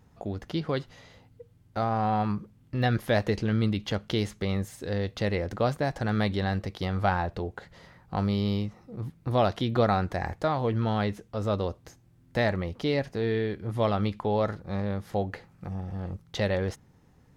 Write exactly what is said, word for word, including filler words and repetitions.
alakult ki, hogy a, nem feltétlenül mindig csak készpénz cserélt gazdát, hanem megjelentek ilyen váltók, ami valaki garantálta, hogy majd az adott termékért ő valamikor fog csereösszeget